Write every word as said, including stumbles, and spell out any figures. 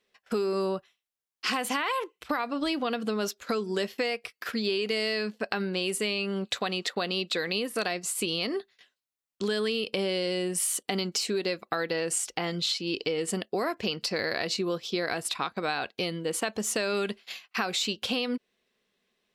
who has had probably one of the most prolific, creative, amazing twenty twenty journeys that I've seen. Lily is an intuitive artist, and she is an aura painter, as you will hear us talk about in this episode, how she came